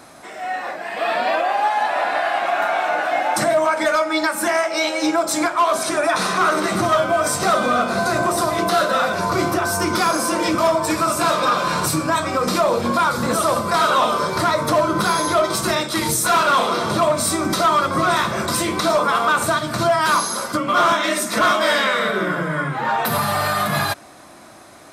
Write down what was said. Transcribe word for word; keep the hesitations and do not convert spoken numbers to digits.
手を挙げろみんな全員命が惜しけりゃ春で声もしかわ根こそぎただ繰り出してやるぜ日本中のサバ津波のようにまるでそんなの買い取るプランより起点きつさのより周到なプラン実行犯まさにクラウン The mind is coming